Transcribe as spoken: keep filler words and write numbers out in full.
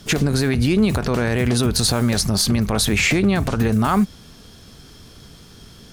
учебных заведений, которая реализуется совместно с Минпросвещения, продлена